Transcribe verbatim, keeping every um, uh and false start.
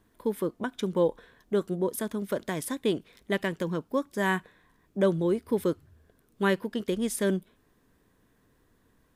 khu vực Bắc Trung Bộ, được Bộ Giao thông Vận tải xác định là cảng tổng hợp quốc gia đầu mối khu vực. Ngoài khu kinh tế Nghi Sơn,